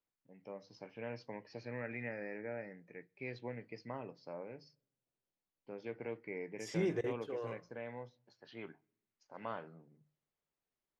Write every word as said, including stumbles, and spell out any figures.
Entonces, al final es como que se hace una línea delgada entre qué es bueno y qué es malo, ¿sabes? Entonces, yo creo que Sí, directamente de todo lo que son hecho, extremos es terrible, está mal.